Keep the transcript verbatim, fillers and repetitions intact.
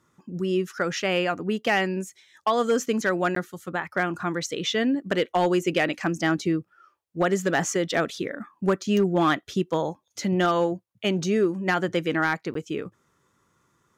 weave, crochet on the weekends. All of those things are wonderful for background conversation, but it always, again, it comes down to what is the message out here? What do you want people to know and do now that they've interacted with you?